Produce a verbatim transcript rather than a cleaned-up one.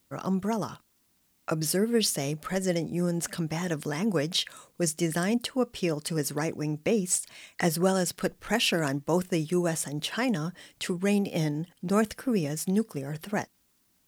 umbrella. Observers say President Yoon's combative language was designed to appeal to his right-wing base, as well as put pressure on both the U S and China to rein in North Korea's nuclear threat.